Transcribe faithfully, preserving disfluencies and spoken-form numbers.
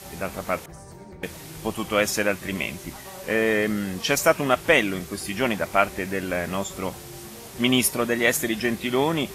e d'altra parte è potuto essere altrimenti. Ehm, c'è stato un appello in questi giorni da parte del nostro Ministro degli Esteri Gentiloni